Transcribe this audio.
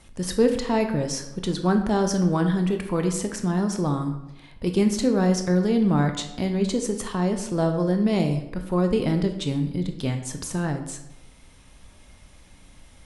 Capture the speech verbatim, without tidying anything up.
The Swift Tigris, which is one thousand one hundred forty-six miles long, begins to rise early in March and reaches its highest level in May. Before the end of June, it again subsides.